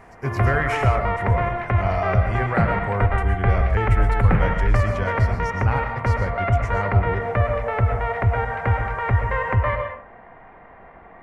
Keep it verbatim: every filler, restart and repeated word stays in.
It's very schadenfreude. Uh, Ian Rappaport tweeted out, Patriots quarterback J C Jackson is not expected to travel with